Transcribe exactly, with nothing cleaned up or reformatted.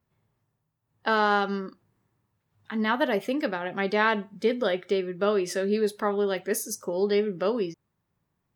Um, and now that I think about it, my dad did like David Bowie, so he was probably like, this is cool, David Bowie's